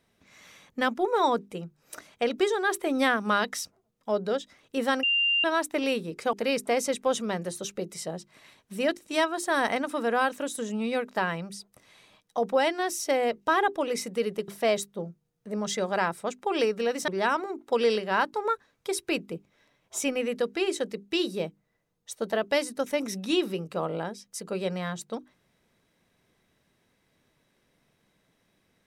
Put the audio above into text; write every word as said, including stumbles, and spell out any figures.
Να πούμε ότι ελπίζω να είστε εννιά max, όντως, ιδανικά να είστε λίγοι. Ξέρω, τρεις, τέσσερις, πόσοι μένετε στο σπίτι σας. Διότι διάβασα ένα φοβερό άρθρο στους New York Times, όπου ένας ε, πάρα πολύ συντηρητικός του δημοσιογράφος, πολύ, δηλαδή σαν δουλειά μου, πολύ λίγα άτομα και σπίτι, συνειδητοποίησε ότι πήγε στο τραπέζι το Thanksgiving κιόλας της οικογένειάς του